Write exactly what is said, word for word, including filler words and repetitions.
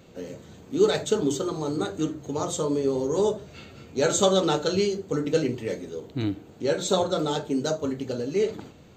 ಇವರು ಆಕ್ಚುಲ್ ಮುಸಲ್ಮಾನ್ನ ಇವ್ರು ಕುಮಾರಸ್ವಾಮಿ ಅವರು ಎರಡ್ ಸಾವಿರದ ನಾಲ್ಕಲ್ಲಿ ಪೊಲಿಟಿಕಲ್ ಎಂಟ್ರಿ ಆಗಿದ್ದವರು. ಎರಡ್ ಸಾವಿರದ ನಾಲ್ಕಿಂದ ಪೊಲಿಟಿಕಲ್ ಅಲ್ಲಿ